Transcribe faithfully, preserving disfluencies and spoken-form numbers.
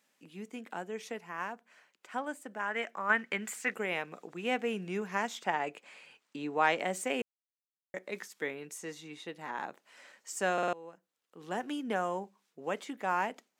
you think others should have, tell us about it on Instagram. We have a new hashtag, E Y S A, experiences you should have. So let me know what you got